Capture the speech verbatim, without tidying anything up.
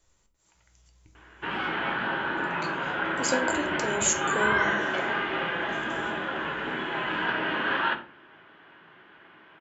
Закрытая школа.